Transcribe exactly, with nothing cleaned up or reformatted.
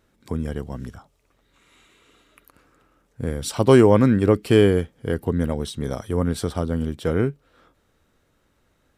논의하려고 합니다. 예, 사도 요한은 이렇게 권면하고 있습니다. 요한일서 사 장 일 절